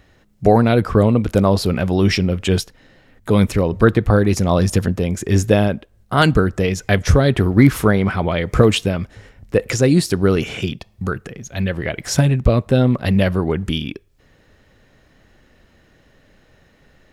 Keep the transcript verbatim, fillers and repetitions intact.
born out of Corona, but then also an evolution of just going through all the birthday parties and all these different things, is that on birthdays, I've tried to reframe how I approach them. That because I used to really hate birthdays. I never got excited about them. I never would be